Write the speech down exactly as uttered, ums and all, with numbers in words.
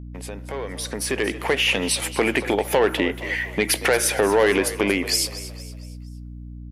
and poems consider questions of political authority and express her royalist beliefs.